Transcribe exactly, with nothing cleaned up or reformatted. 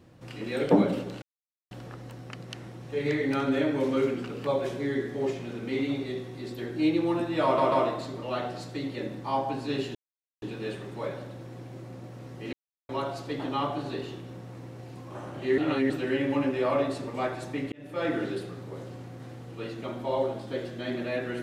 Any other questions? Okay, hearing none then, we'll move into the public hearing portion of the meeting. Is, is there anyone in the audience who would like to speak in opposition to this request? Anyone who would like to speak in opposition? Hearing none, is there anyone in the audience who would like to speak in favor of this request? Please come forward and state your name and address